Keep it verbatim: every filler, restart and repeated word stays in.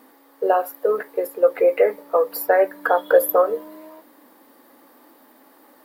Lastur is located outside Carcassonne.